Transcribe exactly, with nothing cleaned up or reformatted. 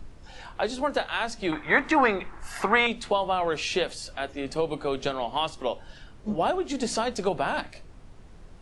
I just wanted to ask you, you're doing three twelve-hour shifts at the Etobicoke General Hospital. Why would you decide to go back?